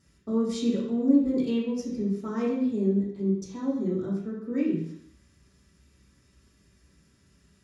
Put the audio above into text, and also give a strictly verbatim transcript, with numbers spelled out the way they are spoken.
Oh, if she'd only been able to confide in him and tell him of her grief!